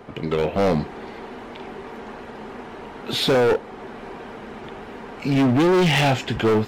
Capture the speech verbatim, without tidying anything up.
and go home. So you really have to go